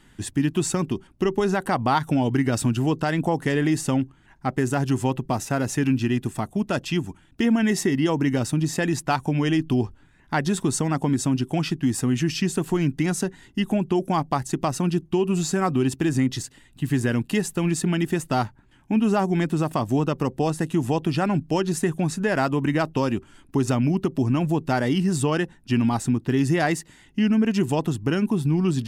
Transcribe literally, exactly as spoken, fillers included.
O Espírito Santo propôs acabar com a obrigação de votar em qualquer eleição. Apesar de o voto passar a ser um direito facultativo, permaneceria a obrigação de se alistar como eleitor. A discussão na Comissão de Constituição e Justiça foi intensa e contou com a participação de todos os senadores presentes, que fizeram questão de se manifestar. Um dos argumentos a favor da proposta é que o voto já não pode ser considerado obrigatório, pois a multa por não votar é irrisória, de no máximo três reais, e o número de votos brancos, nulos e